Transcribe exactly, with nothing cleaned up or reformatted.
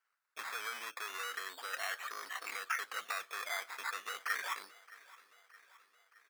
If illegal voters are actually symmetric about their access of a person.